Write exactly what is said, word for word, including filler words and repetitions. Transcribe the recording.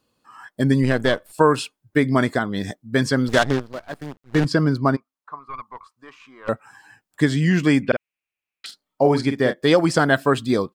And then you have that first big money contract. Ben Simmons got his. I think Ben Simmons' money comes on the books this year because usually the always get that. They always sign that first deal.